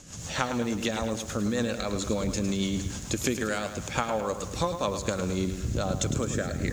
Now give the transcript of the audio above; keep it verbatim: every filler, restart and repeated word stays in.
how many gallons per minute I was going to need to figure out the power of the pump I was going to need uh, to push out here.